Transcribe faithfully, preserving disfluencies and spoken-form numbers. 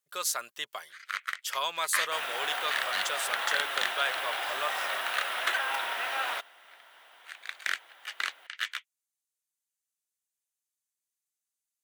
ଶାରୀରିକ ଶାନ୍ତି ପାଇଁ ଛଅ ମାସର ମୌଳିକ ଖର୍ଚ୍ଚ ସଞ୍ଚୟ କରିବା ଏକ ଭଲ ଧାରଣା।